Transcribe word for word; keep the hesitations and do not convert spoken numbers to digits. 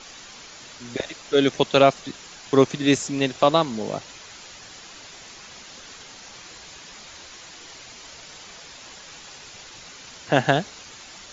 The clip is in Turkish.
Garip böyle fotoğraf profil resimleri falan mı var? Hı hı.